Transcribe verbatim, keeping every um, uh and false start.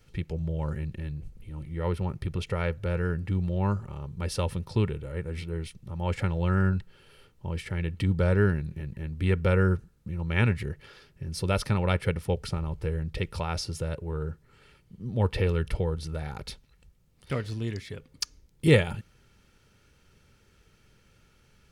people more, and, and you know, you always want people to strive better and do more, um, myself included, right? There's, there's, I'm always trying to learn, always trying to do better and, and, and be a better, you know, manager. And so that's kind of what I tried to focus on out there and take classes that were more tailored towards that. Towards leadership. Yeah.